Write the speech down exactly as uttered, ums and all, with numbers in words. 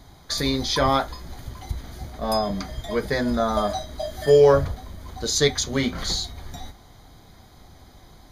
Vaccine shot um, within uh, four to six weeks.